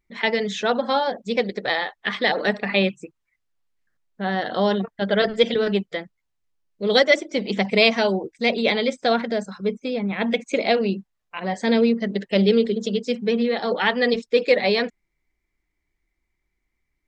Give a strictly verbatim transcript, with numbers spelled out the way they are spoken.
حاجة نشربها، دي كانت بتبقى أحلى أوقات في حياتي. فا اه الفترات دي حلوة جدا، ولغاية دلوقتي بتبقي فاكراها. وتلاقي أنا لسه واحدة صاحبتي يعني عدى كتير قوي على ثانوي، وكانت بتكلمني تقولي انتي جيتي في بالي بقى، وقعدنا نفتكر أيام